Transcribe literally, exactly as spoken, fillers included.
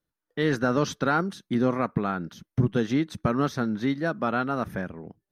És de dos trams i dos replans, protegits per una senzilla barana de ferro.